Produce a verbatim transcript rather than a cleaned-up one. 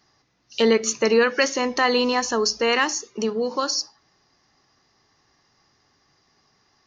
El exterior presenta líneas austeras, dibujos.